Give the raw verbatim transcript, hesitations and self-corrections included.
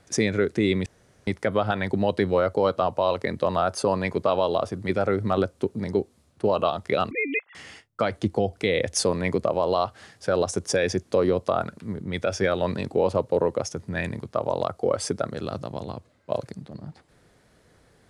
siinä tiimissä, mitkä vähän niin kuin motivoi ja koetaan palkintona, että se on niin kuin tavallaan sit, mitä ryhmälle tu, niin kuin tuodaankin. Kaikki kokee, että se on niin kuin tavallaan sellaista, että se ei sitten ole jotain, mitä siellä on niin kuin osa porukasta, että ne ei niin kuin tavallaan koe sitä millään tavalla palkintona.